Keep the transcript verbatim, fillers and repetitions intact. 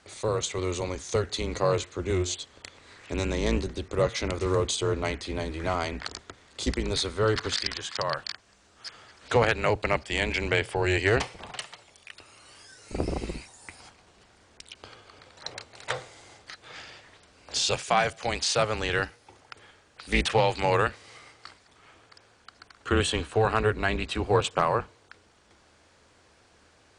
first, where there was only thirteen cars produced, and then they ended the production of the Roadster in nineteen ninety-nine, keeping this a very prestigious car. Go ahead and open up the engine bay for you here. This is a five point seven liter V twelve motor, producing four hundred ninety-two horsepower.